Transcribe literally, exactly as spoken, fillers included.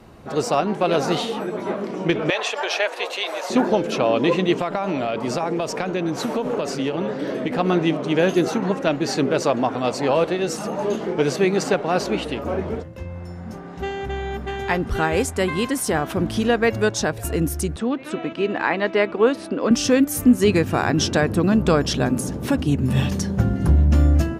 Interessant, weil er sich mit Menschen beschäftigt, die in die Zukunft schauen, nicht in die Vergangenheit. Die sagen, was kann denn in Zukunft passieren? Wie kann man die, die Welt in Zukunft ein bisschen besser machen, als sie heute ist? Und deswegen ist der Preis wichtig. Ein Preis, der jedes Jahr vom Kieler Weltwirtschaftsinstitut zu Beginn einer der größten und schönsten Segelveranstaltungen Deutschlands vergeben wird.